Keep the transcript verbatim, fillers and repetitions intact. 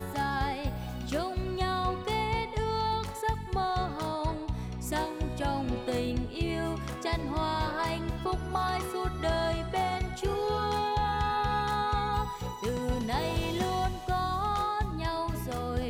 dài, chung nhau kết ước giấc mơ hồng, sống trong tình yêu chan hòa hạnh phúc mãi suốt đời bên Chúa. Từ nay luôn có nhau rồi,